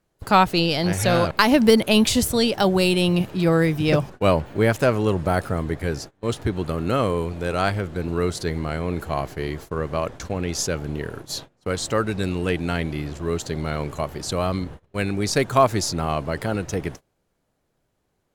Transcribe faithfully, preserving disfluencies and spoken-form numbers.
coffee, and I so have. I have been anxiously awaiting your review. Well, we have to have a little background because most people don't know that I have been roasting my own coffee for about twenty-seven years. So I started in the late nineties roasting my own coffee. So I'm when we say coffee snob, I kind of take it